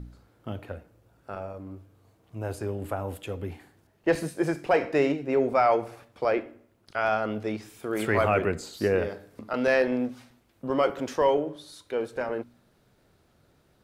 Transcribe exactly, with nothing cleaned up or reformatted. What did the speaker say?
Okay. Um, and there's the all-valve jobby. Yes, this, this is plate D, the all-valve plate, and the three, three hybrids. hybrids yeah. yeah. And then remote controls goes down in.